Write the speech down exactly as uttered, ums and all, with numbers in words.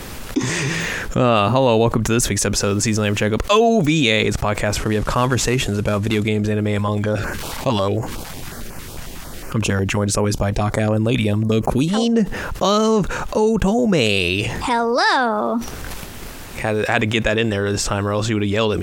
Uh, hello, welcome to this week's episode of the Season Labor Checkup O V A. It's a podcast where we have conversations about video games, anime, and manga. Hello. I'm Jared, joined as always by Doc Allen Ladium, the queen of Otome. Hello. Had to, had to get that in there this time or else you would have yelled at